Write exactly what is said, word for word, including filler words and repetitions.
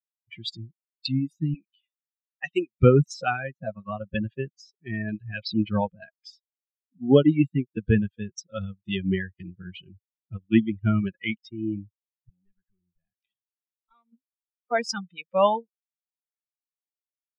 Interesting. Do you think, I think both sides have a lot of benefits and have some drawbacks. What do you think the benefits of the American version of leaving home at eighteen? Um, for some people,